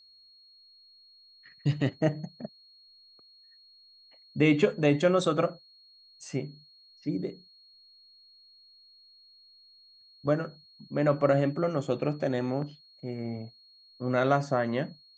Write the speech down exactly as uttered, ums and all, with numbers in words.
De hecho, de hecho nosotros, sí, sí, de, bueno, bueno, por ejemplo, nosotros tenemos eh, una lasaña.